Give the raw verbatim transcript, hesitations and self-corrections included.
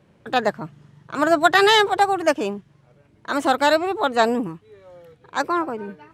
पटा देख आमर तो पटा नहीं पटा कौट देखेम आम सरकार भी जानू आ कौन कह